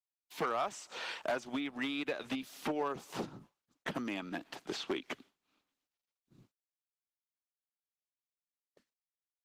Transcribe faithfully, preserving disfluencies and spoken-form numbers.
for us as we read the fourth commandment this week.